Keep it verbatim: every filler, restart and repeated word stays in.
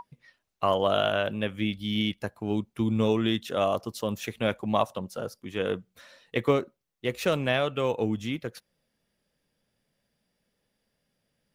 ale nevidí takovou tu knowledge a to, co on všechno jako má v tom C S ku, že jako jak šel Neo do O G, tak